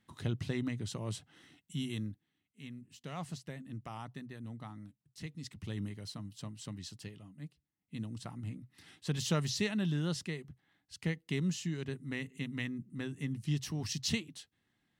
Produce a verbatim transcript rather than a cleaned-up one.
kunne kalde playmakers også, i en, en større forstand end bare den der nogle gange tekniske playmaker, som, som, som vi så taler om, ikke? I nogle sammenhæng. Så det servicerende lederskab skal gennemsyre det med, med, med en virtuositet,